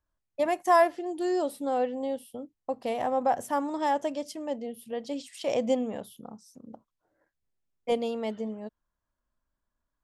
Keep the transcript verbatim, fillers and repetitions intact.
Yemek tarifini duyuyorsun, öğreniyorsun. Okey ama ben, sen bunu hayata geçirmediğin sürece hiçbir şey edinmiyorsun aslında. Deneyim edinmiyorsun.